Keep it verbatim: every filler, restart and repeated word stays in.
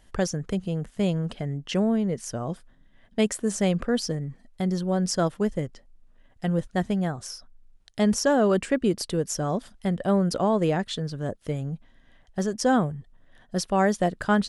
present thinking thing can join itself, makes the same person, and is one self with it, and with nothing else, and so attributes to itself, and owns all the actions of that thing, as its own, as far as that conscious